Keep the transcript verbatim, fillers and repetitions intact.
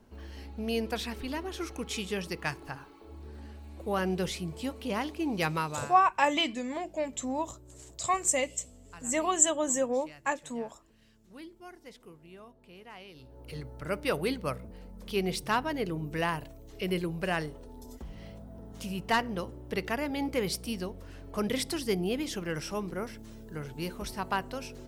mientras afilaba sus cuchillos de caza, cuando sintió que alguien llamaba. trois allée de Moncontour, trente-sept cero cero cero à Tours. Wilbur descubrió que era él, el propio Wilbur, quien estaba en el umbral, en el umbral, tiritando, precariamente vestido, con restos de nieve sobre los hombros, los viejos zapatos